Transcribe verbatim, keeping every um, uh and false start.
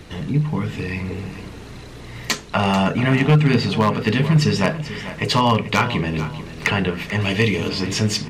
You poor thing. Uh, you know, you go through this as well, but the difference is that it's all documented, kind of, in my videos, and since